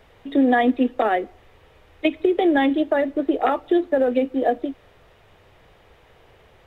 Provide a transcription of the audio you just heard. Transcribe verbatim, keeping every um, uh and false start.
to ninety-five. sixty ਤੇ ninety-five ਤੁਸੀਂ ਆਪ ਚੂਜ਼ ਕਰੋਗੇ ਕਿ ਅਸੀਂ